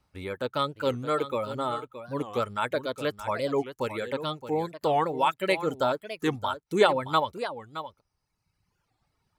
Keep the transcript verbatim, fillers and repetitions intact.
पर्यटकांक कन्नड कळना म्हूण कर्नाटकांतले थोडे लोक पर्यटकांक पळोवन तोंड वांकडें करतात तें मात्तूय आवडना म्हाका.